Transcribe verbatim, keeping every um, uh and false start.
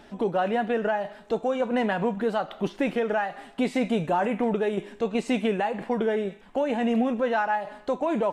को गालियां फेल रहा है, तो कोई अपने महबूब के साथ कुश्ती खेल रहा है, किसी की गाड़ी टूट गई तो किसी की लाइट फूट गई, कोई हनीमून पे जा रहा है तो कोई डॉक्टर